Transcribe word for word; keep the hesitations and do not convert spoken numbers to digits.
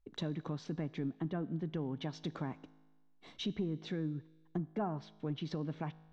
tiptoed across the bedroom and opened the door just a crack. She peered through and gasped when she saw the flash